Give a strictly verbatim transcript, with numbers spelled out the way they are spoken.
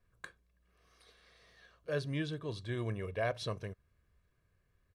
As musicals do when you adapt something,